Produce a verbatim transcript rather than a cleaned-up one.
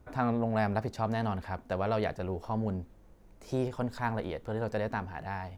ทางโรงแรมรับผิดชอบแน่นอนครับแต่ว่าเราอยากจะรู้ข้อมูลที่ค่อนข้างละเอียดเพื่อที่เราจะได้ตามหาได้